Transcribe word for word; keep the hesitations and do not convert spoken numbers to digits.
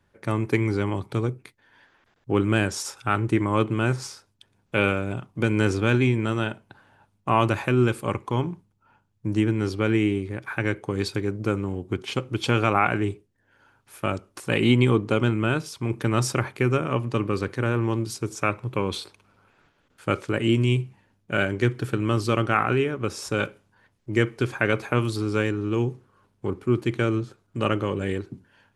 اكاونتنج زي ما قلت لك، والماس عندي مواد ماس. آه بالنسبة لي ان انا اقعد احل في ارقام، دي بالنسبة لي حاجة كويسة جدا وبتشغل عقلي. فتلاقيني قدام الماس ممكن اسرح كده افضل بذاكرها لمدة ست ساعات متواصلة. فتلاقيني آه، جبت في الماس درجة عالية، بس آه، جبت في حاجات حفظ زي اللو والبروتيكال درجة قليلة.